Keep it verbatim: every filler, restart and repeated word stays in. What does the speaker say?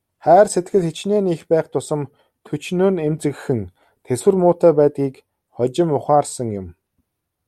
Хайр сэтгэл хэчнээн их байх тусам төчнөөн эмзэгхэн, тэсвэр муутай байдгийг хожим ухаарсан юм.